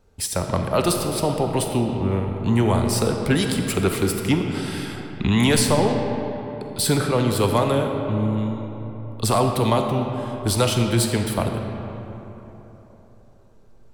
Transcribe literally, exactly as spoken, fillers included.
miejsca mamy. Ale to są po prostu niuanse. Pliki przede wszystkim nie są synchronizowane z automatu z naszym dyskiem twardym.